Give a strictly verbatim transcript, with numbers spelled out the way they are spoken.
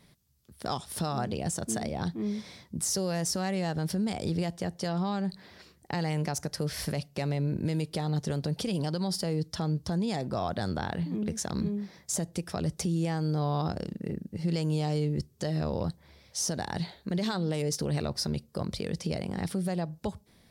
ja, för det så att säga. Mm. Så, så är det ju även för mig. Vet jag att jag har eller en ganska tuff vecka med, med mycket annat runt omkring, och då måste jag ju ta, ta ner garden där. Mm. Liksom. Mm. Sätt till kvaliteten och hur länge jag är ute och sådär. Men det handlar ju i stora hela också mycket om prioriteringar. Jag får välja bort